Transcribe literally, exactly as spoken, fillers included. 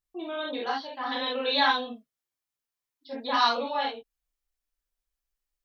พี่ม่านอยู่ราชการนะรู้หรือยังหยุดยาวด้วย